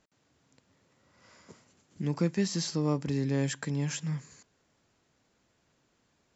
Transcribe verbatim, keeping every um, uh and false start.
ну капец ты слова определяешь конечно